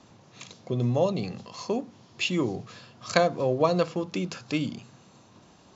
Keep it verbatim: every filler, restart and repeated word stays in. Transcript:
Good morning. Hope you have a wonderful day today.